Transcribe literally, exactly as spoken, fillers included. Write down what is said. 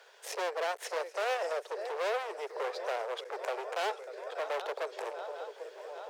Sì, grazie a te e a tutti voi di questa ospitalità, sono molto contento.